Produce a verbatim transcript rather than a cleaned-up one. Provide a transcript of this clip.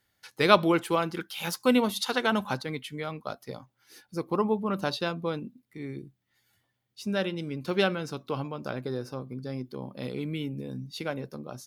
내가 뭘 좋아하는지를 계속 끊임없이 찾아가는 과정이 중요한 것 같아요. 그래서 그런 부분을 다시 한번 그 신나리님 인터뷰하면서 또 한 번 더 알게 돼서 굉장히 또 의미 있는 시간이었던 것 같습니다.